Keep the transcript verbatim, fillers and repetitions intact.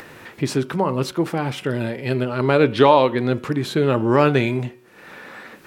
He says, come on, let's go faster. And, I, and I'm at a jog, and then pretty soon I'm running.